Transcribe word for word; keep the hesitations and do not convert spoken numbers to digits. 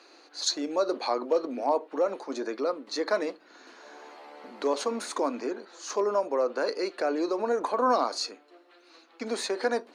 শ্রীমদ্ ভাগবত মহাপুরাণ খুঁজে দেখলাম, যেখানে দশম স্কন্ধের ষোলো নম্বর অধ্যায় এই কালীয় দমনের ঘটনা আছে, কিন্তু সেখানে